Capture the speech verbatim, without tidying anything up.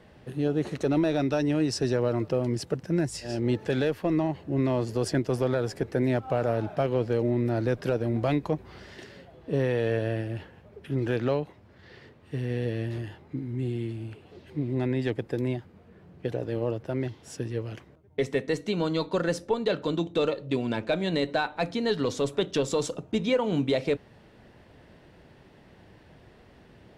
Yo dije que no me hagan daño y se llevaron todas mis pertenencias. Eh, mi teléfono, unos doscientos dólares que tenía para el pago de una letra de un banco, eh, un reloj, eh, mi, un anillo que tenía, que era de oro también, se llevaron. Este testimonio corresponde al conductor de una camioneta a quienes los sospechosos pidieron un viaje